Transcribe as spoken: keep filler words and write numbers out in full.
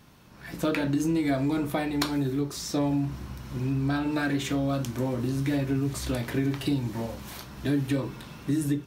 I thought that this nigga, I'm gonna find him when he looks some malnourished or what, bro. This guy looks like real king, bro. Don't joke. This is the